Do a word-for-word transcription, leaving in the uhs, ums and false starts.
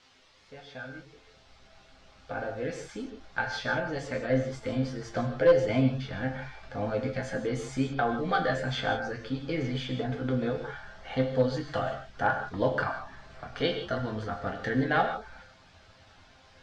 Se a chave para ver se as chaves S H existentes estão presentes, né? Então ele quer saber se alguma dessas chaves aqui existe dentro do meu repositório, tá? Local, ok? Então vamos lá para o terminal.